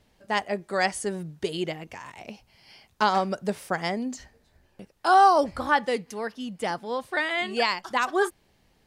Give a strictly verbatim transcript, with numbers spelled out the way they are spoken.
that aggressive beta guy, um, the friend. Oh God, the dorky devil friend. Yeah, that was